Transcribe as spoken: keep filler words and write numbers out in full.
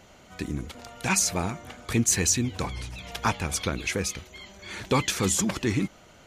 ihnen. Das war Prinzessin Dot, Attas kleine Schwester. Dot versuchte hin